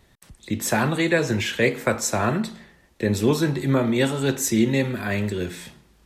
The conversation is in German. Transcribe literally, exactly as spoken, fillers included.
Die Zahnräder sind schräg verzahnt, denn so sind immer mehrere Zähne im Eingriff.